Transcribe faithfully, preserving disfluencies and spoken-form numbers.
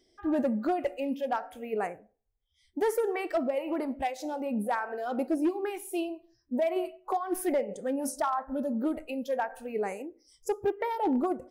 with a good introductory line. This would make a very good impression on the examiner because you may seem very confident when you start with a good introductory line. So prepare a good